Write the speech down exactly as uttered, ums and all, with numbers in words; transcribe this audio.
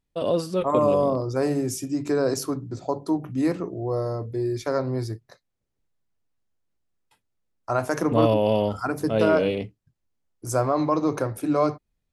ده قصدك ولا؟ اه زي سي دي كده اسود بتحطه كبير وبيشغل ميوزك. انا فاكر اه برضو، اه. عارف انت، ايوه ايوه. زمان برضو كان في اللي هو